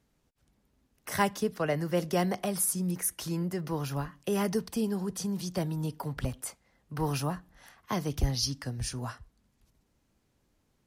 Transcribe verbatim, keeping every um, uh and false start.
Craquez pour la nouvelle gamme Healthy Mix Clean de Bourjois et adoptez une routine vitaminée complète. Bourjois, avec un J comme joie.